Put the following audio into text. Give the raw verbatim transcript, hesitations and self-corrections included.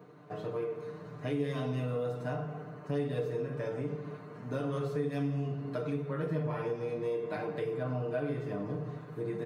સફાઈ થઈ જાય, અન્ય વ્યવસ્થા થઈ જશે ને ત્યાંથી દર વર્ષે જેમ તકલીફ પડે છે પાણીની ને ટેન્કર મંગાવીએ છીએ અમે એ રીતે